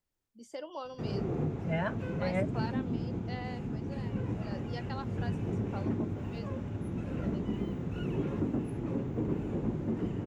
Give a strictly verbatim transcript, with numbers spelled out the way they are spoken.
de ser humano mesmo. É? Mas é. claramente, é, pois é. E aquela frase que você falou, qual foi mesmo?